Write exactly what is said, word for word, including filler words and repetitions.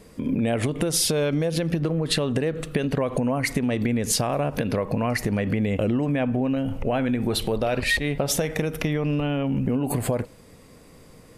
Ne ajută să mergem pe drumul cel drept pentru a cunoaște mai bine țara, pentru a cunoaște mai bine lumea bună, oamenii gospodari și asta e, cred că e un, e un lucru foarte